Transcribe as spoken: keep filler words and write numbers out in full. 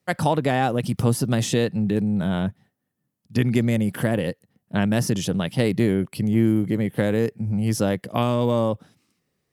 I called a guy out, like he posted my shit and didn't uh, didn't give me any credit. And I messaged him like, hey, dude, can you give me credit? And he's like, oh, well,